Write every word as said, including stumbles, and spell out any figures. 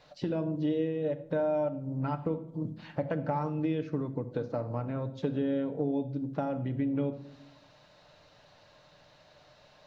ছিলাম যে একটা নাটক, একটা গান দিয়ে শুরু করতে স্যার, মানে হচ্ছে যে ও তার বিভিন্ন